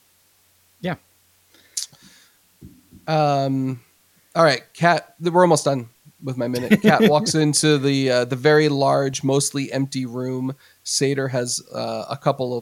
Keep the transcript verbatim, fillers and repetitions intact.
Yeah. Um. All right, Kat. We're almost done with my minute. Kat walks into the uh, the very large, mostly empty room. Sator has uh, a couple of